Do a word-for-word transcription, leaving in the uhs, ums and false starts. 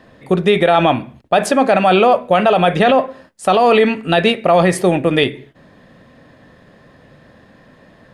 కుర్దీ గ్రామం. పశ్చిమ కనుమల్లో కొండల మధ్యలో సలోలిం నది ప్రవహిస్తూ ఉంటుంది.